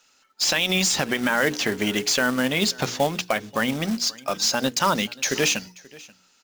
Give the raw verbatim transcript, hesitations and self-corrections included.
Sainis have been married through Vedic ceremonies performed by Brahmins of Sanatanic tradition.